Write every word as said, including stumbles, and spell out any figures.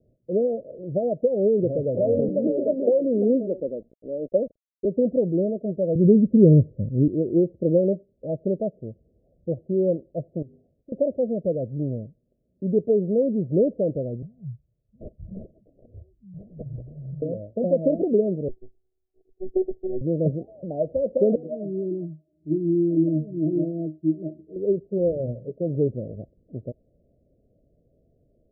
Vai até onde a pegadinha? Ele usa a pegadinha. Então, eu tenho problema com pegadinha desde criança. E esse problema não, acho que não passou. Porque, assim, se o cara faz uma pegadinha e depois não desmente que é uma pegadinha, é, então pode ter um problema, bro. Mas quando eu tinha, eu tinha dezoito anos, então.